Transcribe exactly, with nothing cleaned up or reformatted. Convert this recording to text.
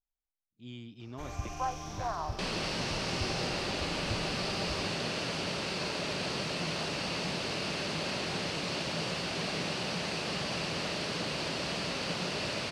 Y, y no, es que...